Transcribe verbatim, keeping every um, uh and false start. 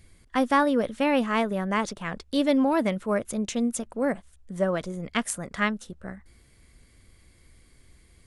I value it very highly on that account, even more than for its intrinsic worth, though it is an excellent timekeeper.